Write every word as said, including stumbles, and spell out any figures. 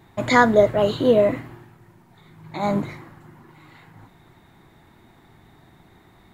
my tablet right here, and